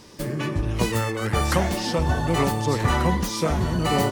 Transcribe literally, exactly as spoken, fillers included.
Well, here comes Santa Claus, here comes Santa Claus.